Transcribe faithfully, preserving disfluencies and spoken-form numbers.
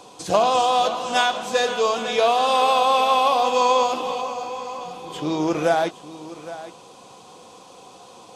ساد نبض دنیا تو رگ